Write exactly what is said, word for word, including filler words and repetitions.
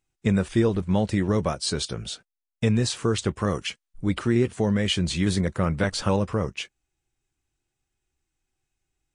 In the field of multi-robot systems. In this first approach, we create formations using a convex hull approach.